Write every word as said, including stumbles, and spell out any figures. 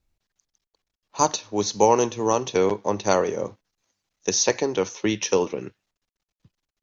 Hutt was born in Toronto, Ontario, the second of three children.